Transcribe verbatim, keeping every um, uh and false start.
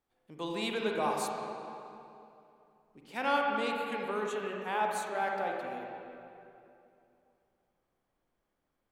and believe in the gospel. We cannot make conversion an abstract idea.